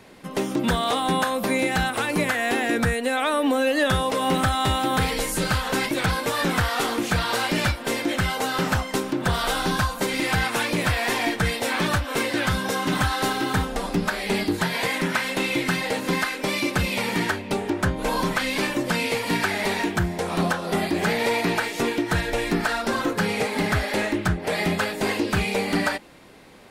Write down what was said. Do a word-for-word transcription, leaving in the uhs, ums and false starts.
ما فيها حاجة من عمر عمرها بسرعة عمرها وشالت من عمرها ما فيها حاجة من عمر عمرها أمي الخير حنينة خلينيها روحي يفديها عور الهيل شلت من أمر بيها أنا خليها